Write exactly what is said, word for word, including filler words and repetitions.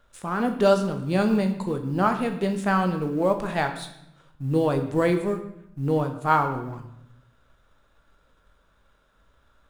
Find a dozen of young men could not have been found in the world perhaps, nor a braver, nor a viler one.